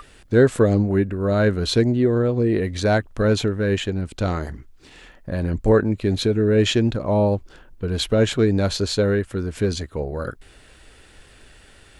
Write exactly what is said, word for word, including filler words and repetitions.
Therefrom, we derive a singularly exact preservation of time, an important consideration to all, but especially necessary for the physical work.